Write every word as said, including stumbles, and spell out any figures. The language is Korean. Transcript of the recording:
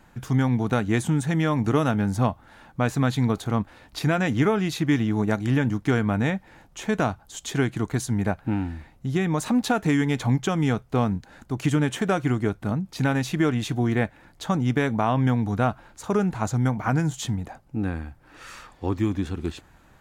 두 명보다 육십삼 명 늘어나면서 말씀하신 것처럼 지난해 일월 이십일 이후 약 일 년 육 개월 만에 최다 수치를 기록했습니다. 음. 이게 뭐 삼 차 대유행의 정점이었던 또 기존의 최다 기록이었던 지난해 십이월 이십오일에 천이백사십 명보다 삼십오 명 많은 수치입니다. 네. 어디 어디서 이렇게